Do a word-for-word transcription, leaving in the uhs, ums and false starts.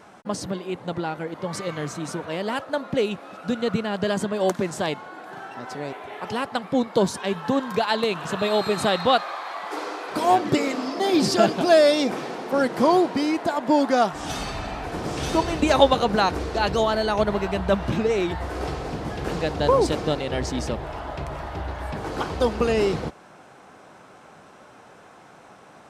Mas maliit na blocker itong si Narciso. Kaya lahat ng play, dun niya dinadala sa may open side. That's right. At lahat ng puntos ay dun galing sa may open side. But combination play for Kobe Tabuga. Kung hindi ako makablock, gagawa na lang ako ng magagandang play. Ang ganda ng set doon ni Narciso. Patong play.